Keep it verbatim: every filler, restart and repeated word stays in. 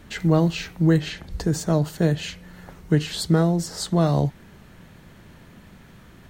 Welsh wish to sell fish, which smells swell.